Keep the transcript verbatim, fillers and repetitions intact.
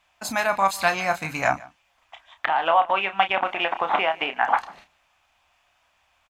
Μέρα από Αυστραλία, Φίβια. Καλό απόγευμα και από τη Λευκοσία, Ντίνα.